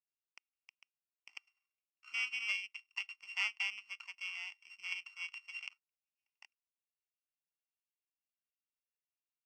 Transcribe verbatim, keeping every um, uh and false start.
Sandy Lake, at the south end of the caldera, is noted for its fishing.